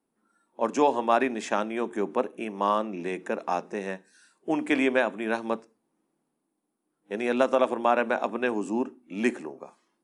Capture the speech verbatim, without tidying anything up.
اور جو ہماری نشانیوں کے اوپر ایمان لے کر آتے ہیں ان کے لیے میں اپنی رحمت، یعنی اللہ تعالیٰ فرما رہا ہے میں اپنے حضور لکھ لوں گا۔